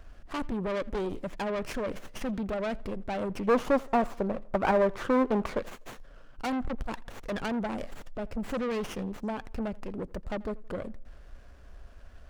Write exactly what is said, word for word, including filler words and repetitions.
Happy will it be if our choice should be directed by a judicious estimate of our true interests, unperplexed and unbiased by considerations not connected with the public good.